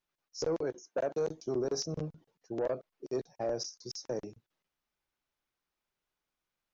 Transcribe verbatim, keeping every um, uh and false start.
So it's better to listen to what it has to say.